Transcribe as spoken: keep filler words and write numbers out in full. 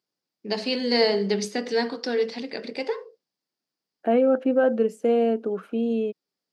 ده في ال الدبستات اللي أنا كنت وريتها لِك قبل كده؟ أيوه في بقى الدريسات وفي